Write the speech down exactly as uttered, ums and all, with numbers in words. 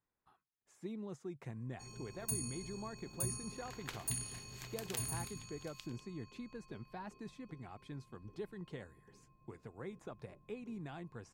Seamlessly connect with every major marketplace and shopping cart. Schedule package pickups and see your cheapest and fastest shipping options from different carriers, with rates up to eighty-nine percent